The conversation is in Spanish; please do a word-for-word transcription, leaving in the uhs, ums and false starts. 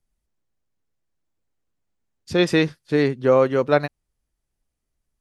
Sí, sí, sí, yo, yo planeo.